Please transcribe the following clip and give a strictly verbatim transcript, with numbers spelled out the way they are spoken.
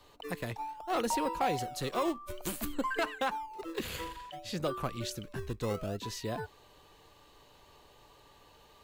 Okay. Oh, let's see what Kai's up to. Oh! She's not quite used to the doorbell just yet.